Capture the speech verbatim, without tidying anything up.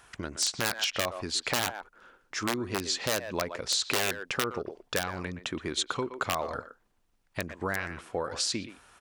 snatched off his cap, drew his head like a scared turtle down into his coat collar, and ran for a seat.